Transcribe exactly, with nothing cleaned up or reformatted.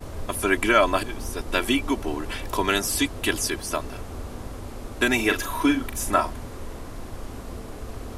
För det gröna huset där Viggo bor kommer en cykel susande. Den är helt sjukt snabb.